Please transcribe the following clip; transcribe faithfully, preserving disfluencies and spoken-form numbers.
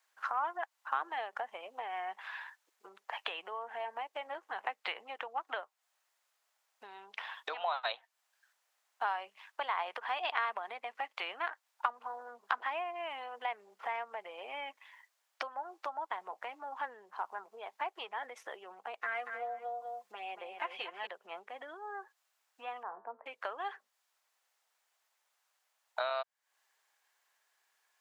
khó đó, khó mà có thể mà chạy đua theo mấy cái nước mà phát triển như Trung Quốc được. Ừ. Đúng nhưng... rồi. Rồi, với lại tôi thấy a i bữa nay đang phát triển đó. Ông không, ông thấy làm sao mà để tôi muốn tôi muốn làm một cái mô hình hoặc là một giải pháp gì đó để sử dụng a i vô mà để phát hiện ra được những cái đứa gian lận trong thi cử á. Ờ.